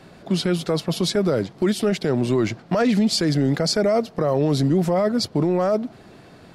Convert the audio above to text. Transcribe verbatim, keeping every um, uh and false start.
os resultados para a sociedade. Por isso nós temos hoje mais de vinte e seis mil encarcerados para onze mil vagas, por um lado,